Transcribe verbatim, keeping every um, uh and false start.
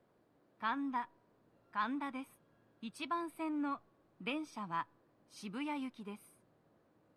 神田、神田です。いちばん線の電車は渋谷行きです。